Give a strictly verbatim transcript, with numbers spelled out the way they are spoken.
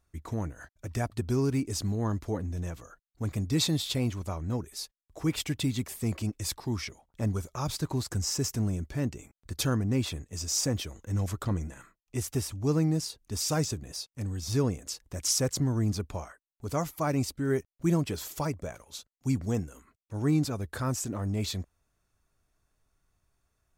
Corner. Adaptability is more important than ever. When conditions change without notice, quick strategic thinking is crucial. And with obstacles consistently impending, determination is essential in overcoming them. It's this willingness, decisiveness, and resilience that sets Marines apart. With our fighting spirit, we don't just fight battles, we win them. Marines are the constant our nation